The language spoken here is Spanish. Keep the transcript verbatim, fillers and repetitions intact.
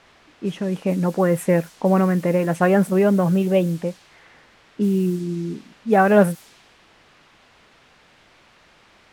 Y yo dije, no puede ser, ¿cómo no me enteré? Las habían subido en dos mil veinte y, y ahora las...